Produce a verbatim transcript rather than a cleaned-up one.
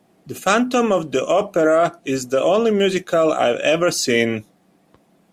The Phantom of the Opera is the only musical I've ever seen.